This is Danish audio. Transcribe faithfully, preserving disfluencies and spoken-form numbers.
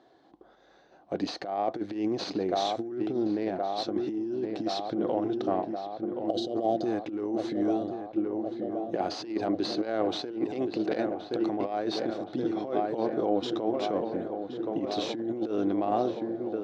og de skarpe vingeslag svulmede nær som hede, gispende åndedrag. Og så var det, at Lowe fyrede. Jeg har set ham besværge selv en enkelt and, der kom rejsende forbi højt oppe over skovtoppene, i tilsyneladende meget